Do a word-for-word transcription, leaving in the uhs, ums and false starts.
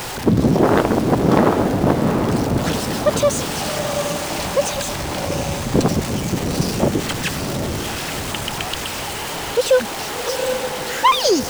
What is it? What is it? Did you? Hey!